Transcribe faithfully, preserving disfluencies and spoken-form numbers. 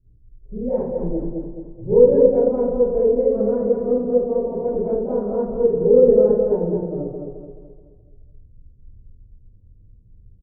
किया भोजन करना तो पहले वहां के कम से कम अपन गंदा हाथ से धो लेना चाहिए।